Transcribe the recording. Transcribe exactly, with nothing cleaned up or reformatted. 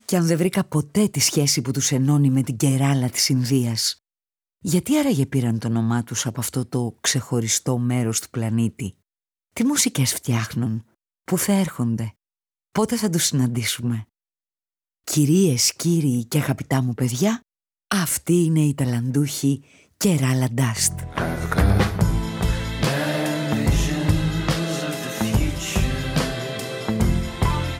κι αν δεν βρήκα ποτέ τη σχέση που τους ενώνει με την Κεράλα της Ινδίας. Γιατί άραγε πήραν το όνομά τους από αυτό το ξεχωριστό μέρος του πλανήτη? Τι μουσικές φτιάχνουν? Πού θα έρχονται? Πότε θα τους συναντήσουμε? Κυρίες, κύριοι και αγαπητά μου παιδιά, αυτή είναι η ταλαντούχη Kerala Dust.